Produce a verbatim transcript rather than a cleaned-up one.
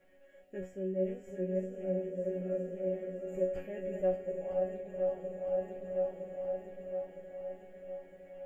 Le soleil se lève, c'est très bizarre pour moi.